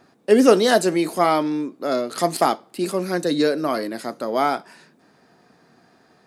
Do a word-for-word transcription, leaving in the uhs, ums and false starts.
เอพิโซดนี้อาจจะมีความเอ่อคำศัพท์ที่ค่อนข้างจะเยอะหน่อยนะครับแต่ว่า